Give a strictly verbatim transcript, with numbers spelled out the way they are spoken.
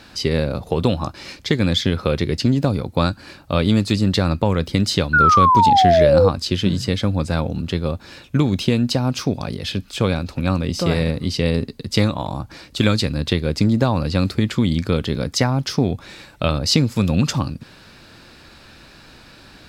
一些活动哈，这个呢是和这个京畿道有关。呃，因为最近这样的暴热天气啊，我们都说不仅是人哈，其实一些生活在我们这个露天家畜啊，也是受到同样的一些一些煎熬啊。据了解呢，这个京畿道呢将推出一个这个家畜呃幸福农场。